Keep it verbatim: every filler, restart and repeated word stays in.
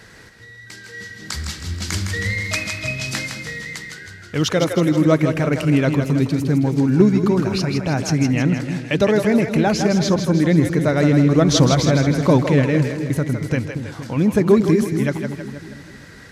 Euskarazko liburuak elkarrekin irakurtzen dituzten modu ludiko, lasai eta atseginean, eta horrefen klasean sortzen diren hizketa gaien inguruan solasean aritzeko aukera ere izaten duten. Honintze goitiz, irakurtzen